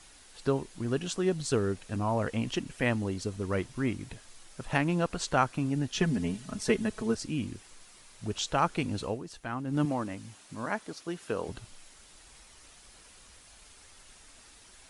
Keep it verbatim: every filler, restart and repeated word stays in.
still religiously observed in all our ancient families of the right breed, of hanging up a stocking in the chimney on Saint Nicholas Eve, which stocking is always found in the morning, miraculously filled.